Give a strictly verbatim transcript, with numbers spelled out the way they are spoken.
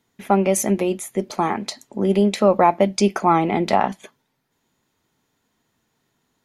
A fungus invades the plant, leading to a rapid decline and death.